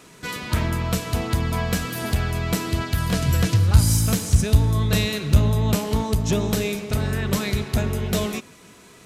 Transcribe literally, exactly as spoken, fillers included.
Nella stazione l'orologio, il treno e il pendolino.